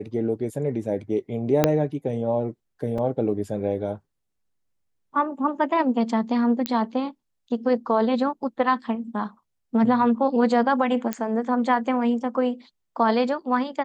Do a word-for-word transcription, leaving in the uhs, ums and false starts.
किया, लोकेशन ने डिसाइड किया, इंडिया रहेगा कि कहीं और कहीं और का लोकेशन रहेगा? हम हम पता है हम क्या चाहते हैं, हम तो चाहते हैं कि कोई कॉलेज हो उत्तराखंड का। मतलब हम्म, हमको वो जगह बड़ी पसंद है, तो हम चाहते हैं वहीं का कोई कॉलेज हो, वहीं का